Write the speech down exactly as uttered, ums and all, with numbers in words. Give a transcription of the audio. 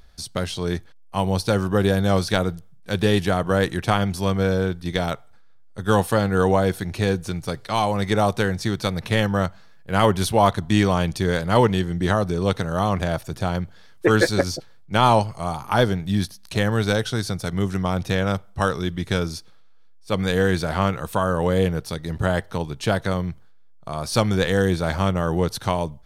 especially almost everybody I know has got a, a day job, right? Your time's limited. You got a girlfriend or a wife and kids, and it's like, oh, I want to get out there and see what's on the camera. And I would just walk a beeline to it, and I wouldn't even be hardly looking around half the time. Versus now, uh, I haven't used cameras actually since I moved to Montana, partly because some of the areas I hunt are far away and it's like impractical to check them. Uh, some of the areas I hunt are what's called